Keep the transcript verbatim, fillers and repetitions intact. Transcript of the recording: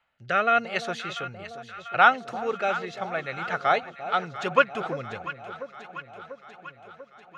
दालान एस'सिएशननि रां थुबुर गाज्रि सामलायनायनि थाखाय आं जोबोद दुखु मोनदों।